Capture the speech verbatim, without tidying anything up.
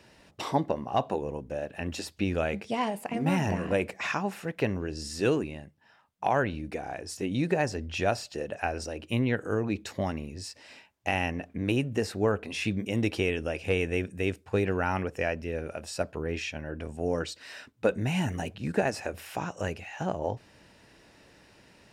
pump them up a little bit and just be like, yes, I man, love that. Like how freaking resilient are you guys that you guys adjusted as like in your early twenties and made this work. And she indicated like, hey, they've, they've played around with the idea of separation or divorce, but man, like you guys have fought like hell.